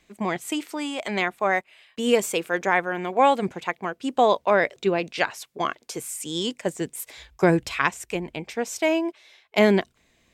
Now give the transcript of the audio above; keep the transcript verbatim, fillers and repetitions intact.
more safely and therefore be a safer driver in the world and protect more people? Or do I just want to see because it's grotesque and interesting? And